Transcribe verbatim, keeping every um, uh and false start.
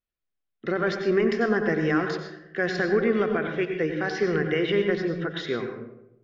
Revestiments de materials que assegurin la perfecta i fàcil neteja i desinfecció.